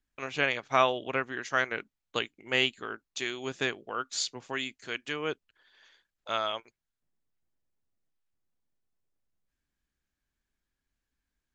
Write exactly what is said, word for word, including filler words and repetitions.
understanding of how whatever you're trying to like make or do with it works before you could do it. Um,